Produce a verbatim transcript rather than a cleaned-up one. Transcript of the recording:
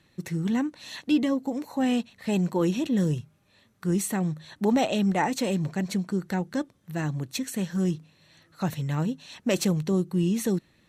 thứ lắm, đi đâu cũng khoe, khen cô ấy hết lời. Cưới xong, bố mẹ em đã cho em một căn chung cư cao cấp và một chiếc xe hơi. Khỏi phải nói, mẹ chồng tôi quý dâu